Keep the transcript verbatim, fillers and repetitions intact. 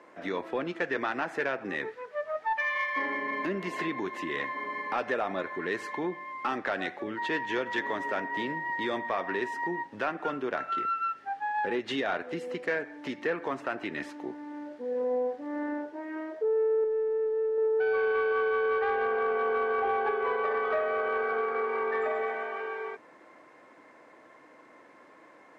radiofonică de Manase Radnev. În distribuție Adela Mărculescu, Anca Neculce, George Constantin, Ion Pavlescu, Dan Condurache. Regia artistică Titel Constantinescu.